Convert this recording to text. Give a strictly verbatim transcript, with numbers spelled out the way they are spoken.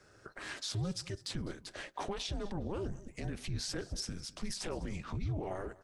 So let's get to it. Question number one. In a few sentences, please tell me who you are